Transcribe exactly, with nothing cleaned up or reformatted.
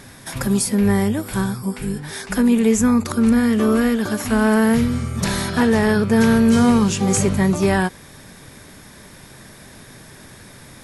Comme il se mêle au A au E, comme il les entremêle au L, Raphaël a l'air d'un ange, mais c'est un diable.